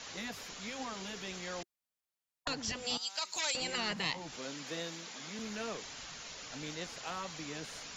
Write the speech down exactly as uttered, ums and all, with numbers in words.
If you are living your Как же мне никакой не надо. Open, then you know. I mean, it's obvious